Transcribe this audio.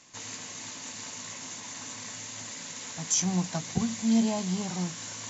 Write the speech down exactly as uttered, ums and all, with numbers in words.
почему то пульт не реагирует